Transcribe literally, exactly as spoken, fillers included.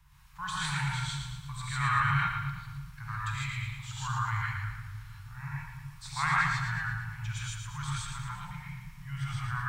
First thing is, let's get our head and our teeth squared away. Alright? Slide in there and just twist it. That's all we use as a